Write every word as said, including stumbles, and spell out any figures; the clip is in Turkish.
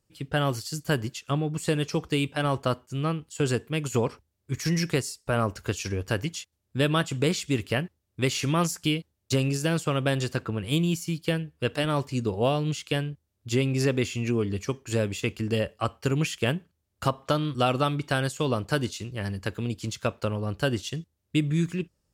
ki penaltıcısı Tadić ama bu sene çok da iyi penaltı attığından söz etmek zor. Üçüncü kez penaltı kaçırıyor Tadić ve maç beş bir iken ve Szymański Cengiz'den sonra bence takımın en iyisiyken ve penaltıyı da o almışken, Cengiz'e beşinci golde çok güzel bir şekilde attırmışken, kaptanlardan bir tanesi olan Tadić'in, yani takımın ikinci kaptanı olan Tadić'in bir büyüklük